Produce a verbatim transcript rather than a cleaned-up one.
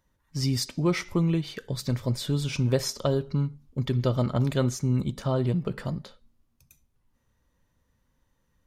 Sie ist ursprünglich aus den französischen Westalpen und dem daran angrenzenden Italien bekannt.